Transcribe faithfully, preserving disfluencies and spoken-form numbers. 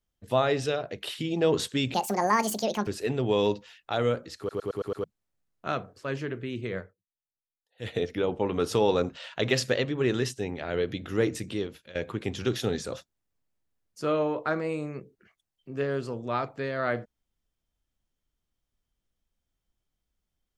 advisor, a keynote speaker. Get some of the largest security companies in the world. Ira, it's quick, quick, quick, quick, quick. A pleasure to be here. No problem at all. And I guess for everybody listening, Ira, it'd be great to give a quick introduction on yourself. So, I mean, there's a lot there. I've